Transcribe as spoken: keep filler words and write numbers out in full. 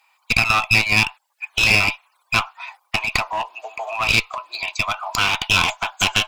kalau kayak leเนาะอันนี้ก็บ่บ่บ่เฮ็ดกฎอีหยังจะว่าออกมาหลายปากกัน